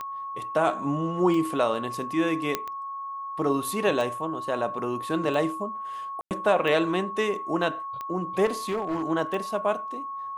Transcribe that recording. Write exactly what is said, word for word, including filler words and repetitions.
está muy inflado en el sentido de que producir el iPhone, o sea, la producción del iPhone, cuesta realmente una, un tercio, un- una terza parte